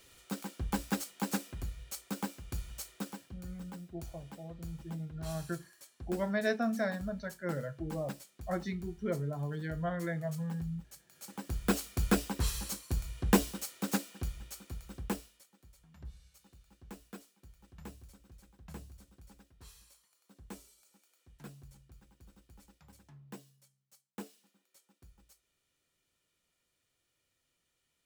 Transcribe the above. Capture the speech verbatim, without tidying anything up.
กูขอโทษจริงๆนะคือกูก็ไม่ได้ตั้งใจให้มันจะเกิดอะกูแบบเอาจริงกูเผื่อเวลาไปเยอะมากเลยนะมึง